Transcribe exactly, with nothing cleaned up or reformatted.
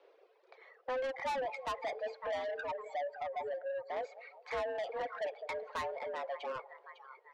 When the clinic started displaying nonsense over the bruises, Tom made her quit and find another job.